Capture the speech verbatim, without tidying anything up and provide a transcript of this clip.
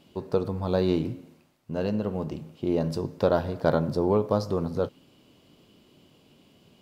उत्तर तुम्हाला येईल नरेंद्र मोदी हे यांचं उत्तर आहे, कारण जवळपास दोन हजार